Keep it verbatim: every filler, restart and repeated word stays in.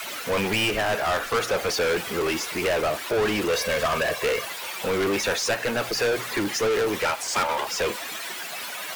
When we had our first episode released, we had about forty listeners on that day. When we released our second episode, two weeks later, we got seventy. So